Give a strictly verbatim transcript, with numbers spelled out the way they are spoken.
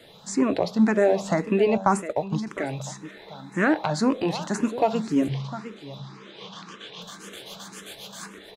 Sie und außerdem bei der Seitenlehne passt auch nicht ganz. Ja, also muss ich das noch korrigieren.